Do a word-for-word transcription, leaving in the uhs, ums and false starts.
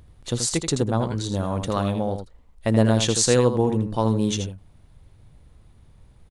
shall stick to the mountains now until I am old, and then I shall sail a boat in Polynesia.